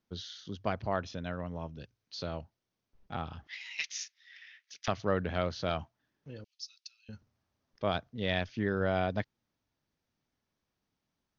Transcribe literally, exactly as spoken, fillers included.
was was bipartisan. Everyone loved it. So uh, it's it's a tough road to hoe. So yeah, what's that tell you? But yeah, if you're uh, next